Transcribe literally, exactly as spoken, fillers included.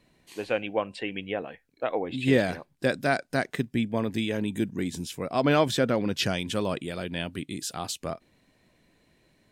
there's only one team in yellow. That always cheers yeah, me up. that that that could be one of the only good reasons for it. I mean, obviously, I don't want to change. I like yellow now, but it's us. But